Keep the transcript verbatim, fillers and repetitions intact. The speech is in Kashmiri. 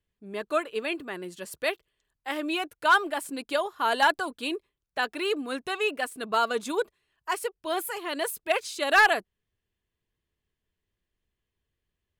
مےٚ کوٚڑ ایونٹ منیجرس پیٹھ اہمیت کم گژھنہٕ کیو حالاتو كِنۍ تقریب ملتوی گژھنہٕ باوجود اسہ پونٛسہٕ ہینس پیٹھ شرارتھ۔